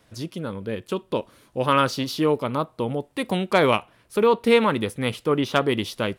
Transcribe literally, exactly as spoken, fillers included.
時期なのでちょっとお話ししようかなと思って、今回はそれをテーマにですね一人喋りしたい